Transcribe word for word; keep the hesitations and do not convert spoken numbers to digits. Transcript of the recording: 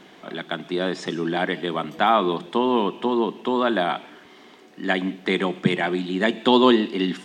la cantidad de celulares levantados, todo, todo, toda la, la interoperabilidad y todo el, el